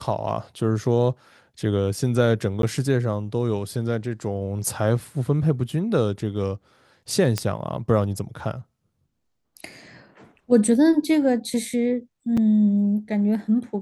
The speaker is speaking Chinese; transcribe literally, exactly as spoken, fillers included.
好啊，就是说，这个现在整个世界上都有现在这种财富分配不均的这个现象啊，不知道你怎么看？我觉得这个其实，嗯，感觉很普